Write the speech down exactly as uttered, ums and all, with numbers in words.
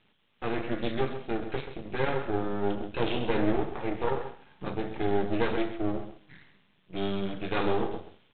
avec des gosses plastiques d'herbe ou tagines d'agneau, par exemple, avec euh, des abricots, de, des amandes.